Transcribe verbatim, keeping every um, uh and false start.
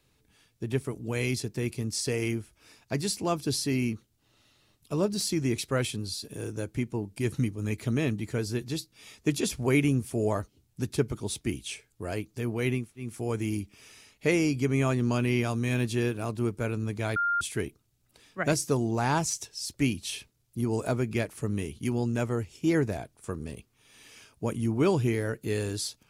the different ways that they can save. I just love to see, I love to see the expressions uh, that people give me when they come in, because they're just, they're just waiting for the typical speech, right? They're waiting for the, hey, give me all your money, I'll manage it, I'll do it better than the guy on the street. Right. That's the last speech you will ever get from me. You will never hear that from me. What you will hear is,